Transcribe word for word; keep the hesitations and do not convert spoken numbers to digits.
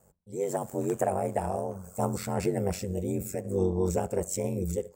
Les employés travaillent dehors. Quand vous changez la machinerie, vous faites vos, vos entretiens, vous êtes